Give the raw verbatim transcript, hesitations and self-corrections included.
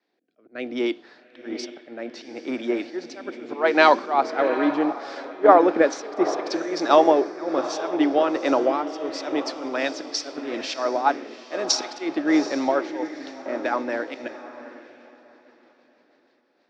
of ninety-eight degrees back in nineteen eighty-eight. Here's the temperatures right now across our region. We are looking at sixty-six degrees in Elmo, Elma, seventy-one in Owasso, seventy-two in Lansing, seventy in Charlotte, and then sixty-eight degrees in Marshall and down there in